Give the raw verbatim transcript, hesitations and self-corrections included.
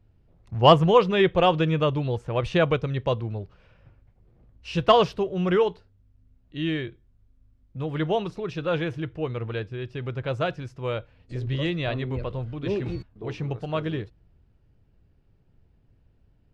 Возможно, и правда не додумался. Вообще об этом не подумал. Считал, что умрет. И... Ну, в любом случае, даже если помер, блядь, эти бы доказательства избиения, они бы потом в будущем очень бы помогли.